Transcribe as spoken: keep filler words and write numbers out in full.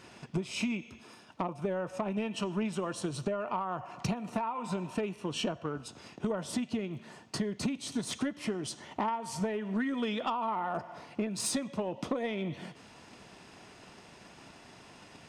the sheep of their financial resources. There are ten thousand faithful shepherds who are seeking to teach the Scriptures as they really are, in simple, plain